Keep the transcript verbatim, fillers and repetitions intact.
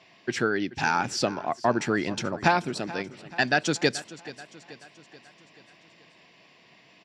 arbitrary path, some arbitrary internal path or something, and that just gets